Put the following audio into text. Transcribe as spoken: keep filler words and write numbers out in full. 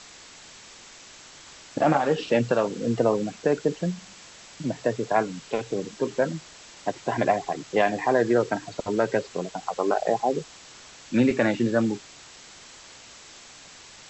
لا معلش، انت لو انت لو محتاج تفهم، محتاج تتعلم، محتاج تبقى دكتور فعلا، هتستحمل اي حاجه. يعني الحاله دي لو كان حصل لها كسر ولا كان حصل لها اي حاجه، مين اللي كان هيشيل ذنبه؟